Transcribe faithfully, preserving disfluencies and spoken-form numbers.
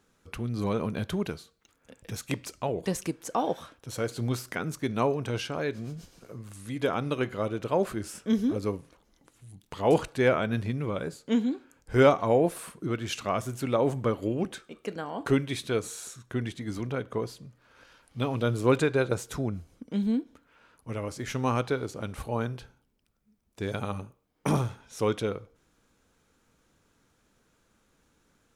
tun soll und er tut es. Das gibt's auch. Das gibt's auch. Das heißt, du musst ganz genau unterscheiden, wie der andere gerade drauf ist. Mhm. Also braucht der einen Hinweis? Mhm. Hör auf, über die Straße zu laufen bei Rot. Genau. Könnte ich das, könnte ich die Gesundheit kosten? Ne, und dann sollte der das tun. Mhm. Oder was ich schon mal hatte, ist ein Freund, der sollte